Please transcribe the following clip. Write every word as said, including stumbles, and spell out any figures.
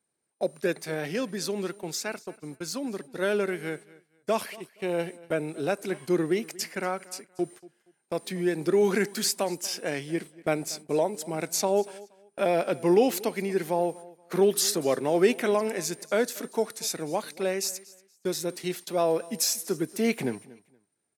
op dit uh, heel bijzondere concert, op een bijzonder druilerige dag. Ik, uh, ik ben letterlijk doorweekt geraakt. Ik hoop dat u in drogere toestand uh, hier bent beland, maar het, zal, uh, het belooft toch in ieder geval groots te worden. Al wekenlang is het uitverkocht, is er een wachtlijst, dus dat heeft wel iets te betekenen.